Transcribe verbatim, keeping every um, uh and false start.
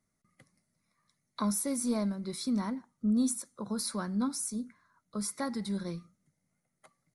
En seizièmes de finale, Nice reçoit Nancy au stade du Ray.